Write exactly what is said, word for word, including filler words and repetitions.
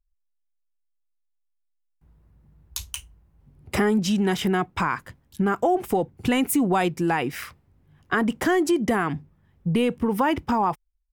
Kainji National Park na home for plenty wildlife, and the Kainji Dam dey provide power